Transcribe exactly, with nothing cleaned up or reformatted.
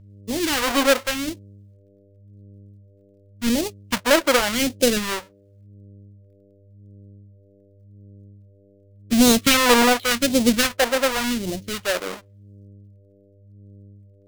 भागोगी करते हैं हमें कपड़े पुराने तेरे हो ये क्या मिलना चाहिए जो डिजर्व करते तो वो नहीं मिला। सही कह रहे हो।